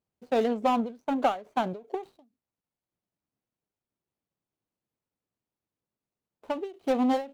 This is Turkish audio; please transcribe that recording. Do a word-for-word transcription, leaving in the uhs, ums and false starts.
Şöyle hızlandırırsan gayet sen de okursun. Tabii ki bunlar hep